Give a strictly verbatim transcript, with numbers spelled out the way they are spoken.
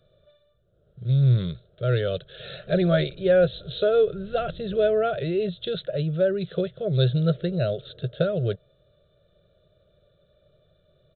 Hmm, very odd. Anyway, yes, so that is where we're at. It is just a very quick one. There's nothing else to tell. We're